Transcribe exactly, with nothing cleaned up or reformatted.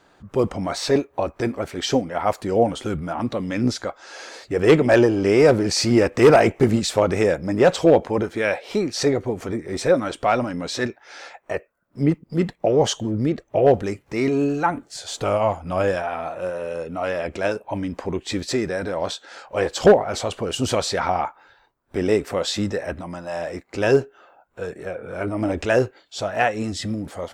både på mig selv og den refleksion, jeg har haft i årenes løb med andre mennesker. Jeg ved ikke, om alle læger vil sige, at det er der ikke bevis for det her, men jeg tror på det, for jeg er helt sikker på, for det, især når jeg spejler mig i mig selv, at mit, mit overskud, mit overblik, det er langt større, når jeg, øh, når jeg er glad, og min produktivitet er det også. Og jeg tror altså også på, jeg synes også, jeg har belæg for at sige det, at når man er et glad, øh, når man er glad, så er ens